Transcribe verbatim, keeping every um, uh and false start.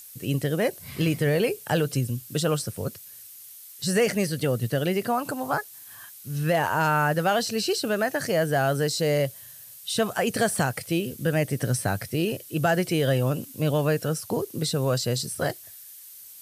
אינטרנט, ליטרלי, על אוטיזם, בשלוש שפות, שזה הכניס אותי עוד יותר לדיכאון כמובן, והדבר השלישי שבאמת הכי עזר זה שהתרסקתי, באמת התרסקתי, איבדתי היריון מרוב ההתרסקות בשבוע שש עשרה,